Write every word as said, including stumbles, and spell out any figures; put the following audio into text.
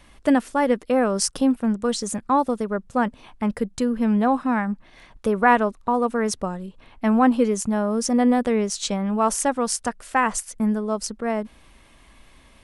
Then a flight of arrows came from the bushes, and although they were blunt and could do him no harm, they rattled all over his body, and one hit his nose and another his chin, while several stuck fast in the loaves of bread.